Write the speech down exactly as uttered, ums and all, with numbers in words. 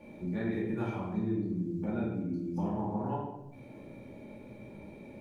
جارية كده حوالين البلد، بره بره.